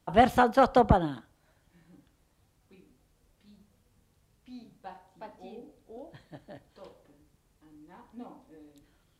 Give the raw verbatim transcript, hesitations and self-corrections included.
Verso il sottopanà. Quindi P, P parti O, O, top, Anna, no, eh.